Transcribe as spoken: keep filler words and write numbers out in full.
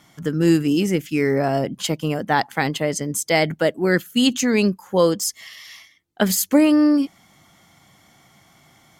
the movies if you're uh, checking out that franchise instead. But we're featuring quotes of spring